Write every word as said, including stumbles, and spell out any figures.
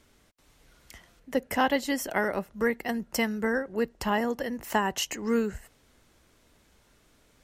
The cottages are of brick and timber with tiled and thatched roof.